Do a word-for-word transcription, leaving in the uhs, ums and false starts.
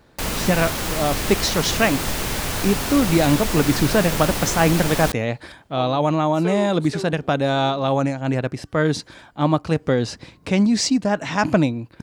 Secara uh, fixture strength itu dianggap lebih susah daripada pesaing terdekat ya. Uh, lawan-lawannya lebih susah daripada lawan yang akan dihadapi Spurs sama Clippers. Can you see that happening?